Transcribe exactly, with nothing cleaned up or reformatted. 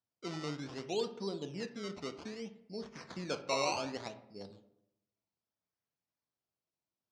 Und um diese wohltuende Wirkungen zu erzielen, muss das Ziel auf Dauer angehalten werden.